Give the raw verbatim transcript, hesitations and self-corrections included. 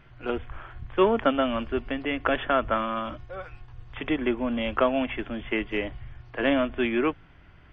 了走等等样子本地가샤다 지리 리고네 가공 시선 세제 다른 양주 유럽